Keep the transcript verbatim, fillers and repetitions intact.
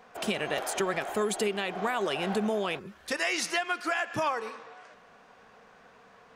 candidates during a Thursday night rally in Des Moines. Today's Democrat Party